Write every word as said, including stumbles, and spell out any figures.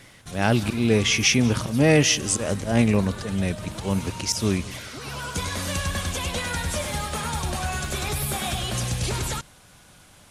מעל גיל שישים וחמש זה עדיין לא נותן פתרון וכיסוי.